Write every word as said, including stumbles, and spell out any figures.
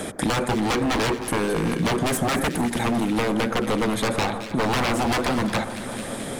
طلعت اللجنه لقيت لقيت ناس ماتت، قلت الحمد لله لا قدر الله ما شاء فعل، والله العظيم لا تمن تحت.